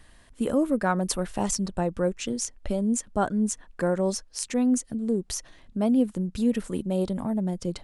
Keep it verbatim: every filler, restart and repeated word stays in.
The overgarments were fastened by brooches, pins, buttons, girdles, strings, and loops, many of them beautifully made and ornamented.